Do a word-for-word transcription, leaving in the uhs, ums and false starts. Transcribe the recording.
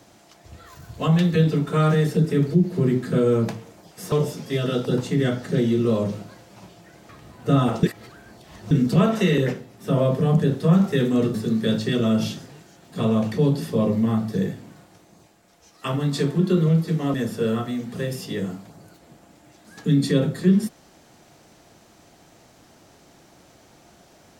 Oameni pentru care să te bucuri că sau să te înrătăcirea căilor. Dar în toate, sau aproape toate mărți sunt pe același calapot formate. Am început în ultima mea să am impresia, încercând